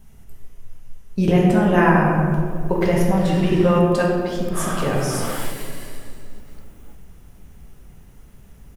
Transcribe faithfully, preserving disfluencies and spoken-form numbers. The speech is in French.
Il atteint la au classement du Billboard Top Hit Seekers.